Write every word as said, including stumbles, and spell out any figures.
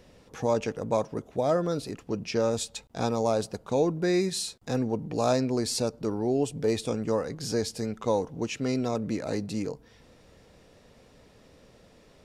project about requirements, it would just analyze the code base and would blindly set the rules based on your existing code, which may not be ideal.